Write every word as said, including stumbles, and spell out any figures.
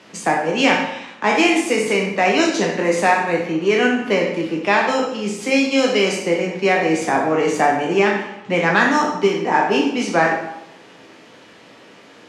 Sabería. Ayer sesenta y ocho empresas recibieron certificado y sello de excelencia de Sabores Almería de la mano de David Bisbal.